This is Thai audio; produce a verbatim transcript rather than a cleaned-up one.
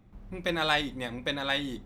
มึงเป็นอะไรอีกเนี่ยมึงเป็นอะไรอีก